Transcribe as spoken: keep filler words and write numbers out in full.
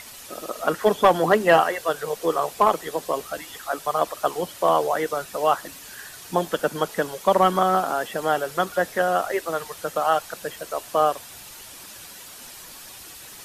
الفرصة مهيئة أيضا لهطول أمطار في غصن الخليج على المناطق الوسطى، وأيضا سواحل منطقة مكة المكرمة، شمال المملكة، أيضا المرتفعات قد تشهد أمطار